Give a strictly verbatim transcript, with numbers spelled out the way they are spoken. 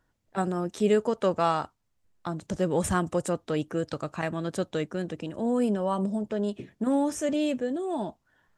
あの、着ることが、あの、例えばお散歩ちょっと行くとか買い物ちょっと行くの時に多いのはもう本当にノースリーブの